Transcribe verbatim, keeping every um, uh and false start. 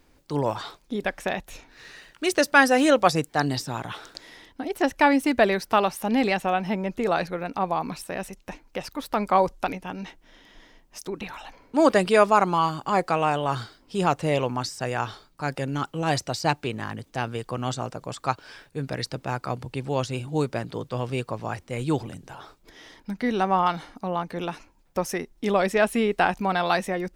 Tervetuloa. Kiitokset. Mistäs päin sä hilpasit tänne, Saara? No itse asiassa kävin Sibelius-talossa neljänsadan hengen tilaisuuden avaamassa ja sitten keskustan kauttani tänne studiolle. Muutenkin on varmaan aika lailla hihat heilumassa ja kaikenlaista säpinää nyt tämän viikon osalta, koska ympäristöpääkaupunki vuosi huipentuu tuohon viikonvaihteen juhlintaan. No kyllä vaan, ollaan kyllä tosi iloisia siitä, että monenlaisia juttuja